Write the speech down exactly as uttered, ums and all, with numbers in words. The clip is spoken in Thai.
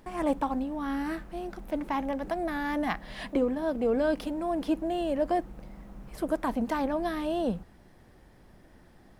ได้อะไรตอนนี้วะแม่งก็เป็นแฟนกันมาตั้งนานอ่ะเดี๋ยวเลิกเดี๋ยวเลิกคิดนู่นคิดนี่แล้วก็ที่สุดก็ตัดสินใจแล้วไง